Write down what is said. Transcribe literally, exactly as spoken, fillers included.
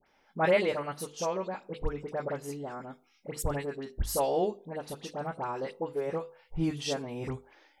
Marielle era una sociologa e politica brasiliana, esponente del P S O L nella sua città natale, ovvero Rio de Janeiro,